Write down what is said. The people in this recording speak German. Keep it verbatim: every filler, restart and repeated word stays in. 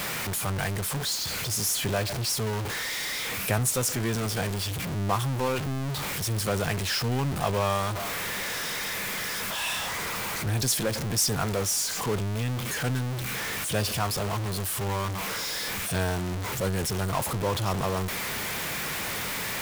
Anfang eingefuchst. Das ist vielleicht nicht so ganz das gewesen, was wir eigentlich machen wollten, beziehungsweise eigentlich schon, aber man hätte es vielleicht ein bisschen anders koordinieren können. Vielleicht kam es einfach nur so vor, ähm, weil wir halt so lange aufgebaut haben, aber